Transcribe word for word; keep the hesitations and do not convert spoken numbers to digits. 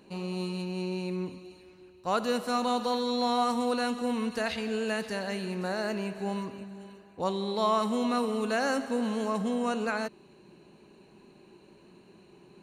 قد فرض الله لكم تحلة أيمانكم والله مولاكم وهو العليم